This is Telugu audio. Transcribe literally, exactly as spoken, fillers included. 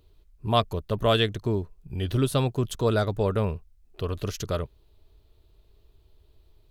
మా కొత్త ప్రాజెక్టుకు నిధులు సమకూర్చుకోలేకపోవడం దురదృష్టకరం.